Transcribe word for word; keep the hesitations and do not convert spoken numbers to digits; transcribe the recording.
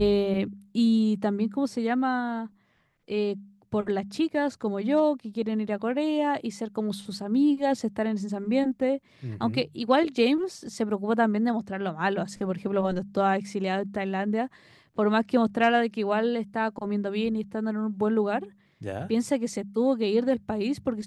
Eh, y también, ¿cómo se llama? Eh, por las chicas como yo que quieren ir a Corea y ser como sus amigas, estar en ese ambiente. Ujú. Aunque igual James se preocupa también de mostrar lo malo. Así que, por ejemplo, cuando estaba exiliado en Tailandia, por más que mostrara de que igual estaba comiendo bien y estando en un buen lugar, ¿Ya? piensa que se tuvo que ir del país porque